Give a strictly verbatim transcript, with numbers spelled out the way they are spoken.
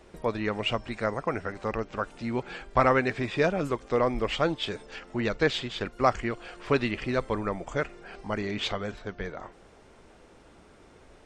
podríamos aplicarla con efecto retroactivo para beneficiar al doctorando Sánchez, cuya tesis, el plagio, fue dirigida por una mujer, María Isabel Cepeda.